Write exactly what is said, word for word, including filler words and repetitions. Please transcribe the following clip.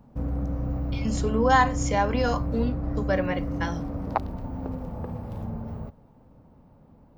En su lugar se abrió un supermercado.